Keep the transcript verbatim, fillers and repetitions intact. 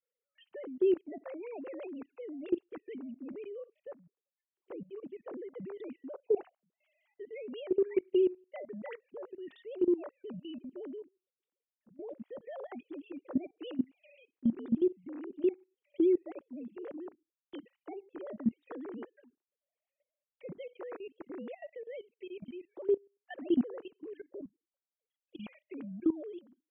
Что дивно поляне они все вместе соберутся. Пойдете со мной до ближайшего порта. Заведу напить, тогда с возвышения судить буду. Вот собралась лечиться на пень, и делиться мне, слезать на землю и встать рядом с человеком. Когда человечество я оказаюсь перед рекой, она и говорит мужику: эх ты, дуй,